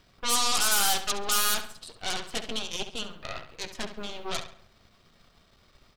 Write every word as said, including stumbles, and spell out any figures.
So, uh, the last uh, Tiffany Aching book, if Tiffany wrote